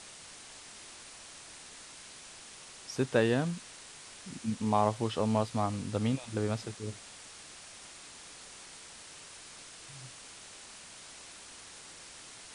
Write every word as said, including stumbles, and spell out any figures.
ست ايام. م- معرفوش، اول مرة اسمع عن ده، مين اللي بيمثل فيه؟